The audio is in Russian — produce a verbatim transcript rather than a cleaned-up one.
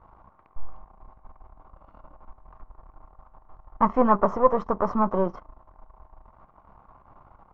афина посоветуй что посмотреть.